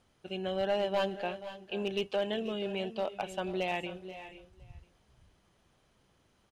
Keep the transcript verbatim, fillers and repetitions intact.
coordinadora de banca y militó en el movimiento asambleario.